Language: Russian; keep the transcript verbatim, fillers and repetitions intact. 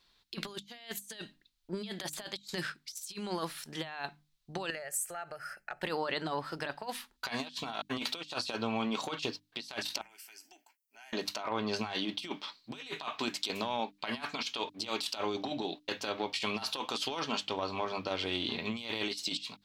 И получается, нет достаточных стимулов для более слабых априори новых игроков. Конечно, никто сейчас, я думаю, не хочет писать второй Facebook, да, или второй, не знаю, YouTube. Были попытки, но понятно, что делать второй Google, это, в общем, настолько сложно, что, возможно, даже и нереалистично.